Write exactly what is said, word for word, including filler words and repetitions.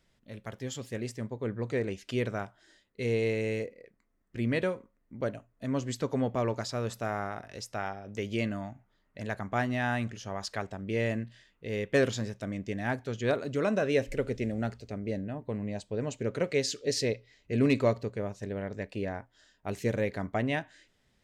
el Partido Socialista, un poco el bloque de la izquierda. Eh, primero, bueno, hemos visto cómo Pablo Casado está, está de lleno en la campaña, incluso Abascal también, eh, Pedro Sánchez también tiene actos, Yolanda Díaz creo que tiene un acto también, ¿no?, con Unidas Podemos, pero creo que es ese el único acto que va a celebrar de aquí a, al cierre de campaña.